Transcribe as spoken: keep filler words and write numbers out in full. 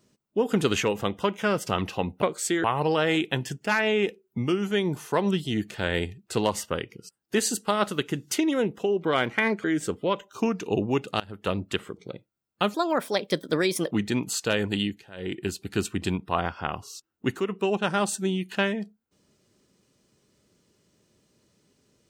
Welcome to the Short Funk Podcast. I'm Tom Boxier, Barbalet, and today moving from the U K to Las Vegas. This is part of the continuing Paul Bryan Handcrews of what could or would I have done differently. I've long reflected that the reason that we didn't stay in the U K is because we didn't buy a house. We could have bought a house in the U K.